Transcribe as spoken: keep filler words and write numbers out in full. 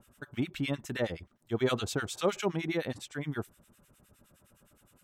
V P N today. You'll be able to surf social media and stream your